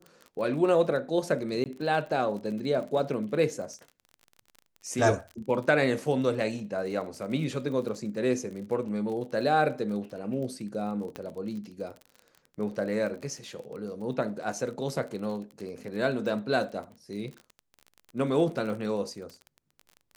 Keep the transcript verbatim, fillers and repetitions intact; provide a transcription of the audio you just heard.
o alguna otra cosa que me dé plata, o tendría cuatro empresas. Si claro. lo que importara en el fondo es la guita, digamos. A mí yo tengo otros intereses, me importa, me gusta el arte, me gusta la música, me gusta la política, me gusta leer, qué sé yo, boludo. Me gustan hacer cosas que no, que en general no te dan plata, ¿sí? No me gustan los negocios.